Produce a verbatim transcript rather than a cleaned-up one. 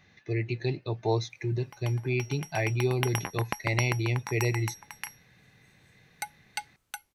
Politically opposed to the competing ideology of Canadian federalism.